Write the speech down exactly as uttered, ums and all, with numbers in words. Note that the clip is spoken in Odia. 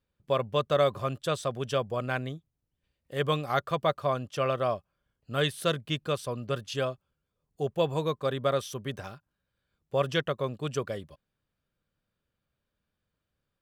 ପର୍ବତର ଘଞ୍ଚ ସବୁଜ ବନାନୀ ଏବଂ ଆଖପାଖ ଅଞ୍ଚଳର ନୈସର୍ଗିକ ସୌନ୍ଦର୍ଯ୍ୟ ଉପଭୋଗ କରିବାର ସୁବିଧା ପର୍ଯ୍ୟଟକଙ୍କୁ ଯୋଗାଇବ ।